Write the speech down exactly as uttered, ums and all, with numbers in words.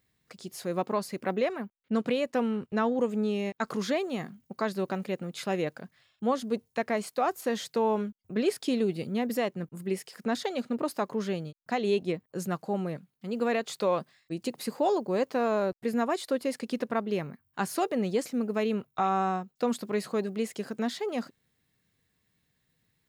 какие-то свои вопросы и проблемы, но при этом на уровне окружения у каждого конкретного человека может быть такая ситуация, что близкие люди, не обязательно в близких отношениях, но просто окружение, коллеги, знакомые, они говорят, что идти к психологу — это признавать, что у тебя есть какие-то проблемы. Особенно если мы говорим о том, что происходит в близких отношениях,